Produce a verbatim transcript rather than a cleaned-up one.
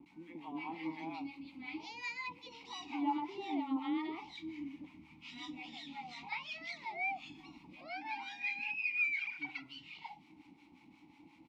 ขอมากินไหมอย่ามาที่อย่ามานะ